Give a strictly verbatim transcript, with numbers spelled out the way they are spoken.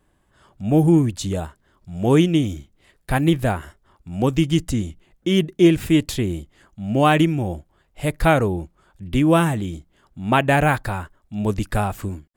Mũhunjia, mũini, kanitha, mũthigiti, Eid el-Fitri, mwarimũ, hekaru, Diwali, madaraka, mũthikabu.